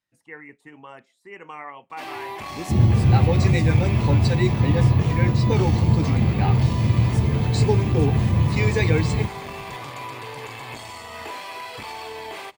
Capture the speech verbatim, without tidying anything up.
scare you too much. See you tomorrow. Bye bye. 나머지 네 명은 검찰이 관련 혐의를 추가로 검토 중입니다. 특수본도 피의자 열세